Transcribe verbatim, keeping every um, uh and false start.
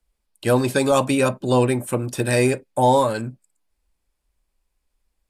The only thing I'll be uploading from today on